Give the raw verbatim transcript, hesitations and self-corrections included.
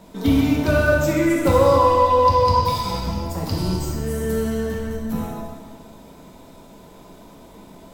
一个举动，在彼此